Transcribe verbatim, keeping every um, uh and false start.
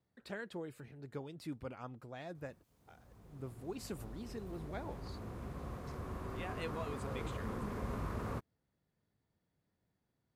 territory for him to go into, but I'm glad that uh, the voice of reason was Wells. Yeah, it, well, it was a mixture.